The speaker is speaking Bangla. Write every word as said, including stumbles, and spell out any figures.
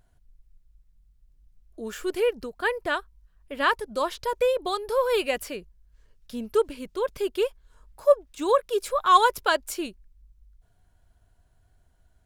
ওষুধের দোকানটা রাত দশটাতেই বন্ধ হয়ে গেছে, কিন্তু ভেতর থেকে খুব জোর কিছু আওয়াজ পাচ্ছি।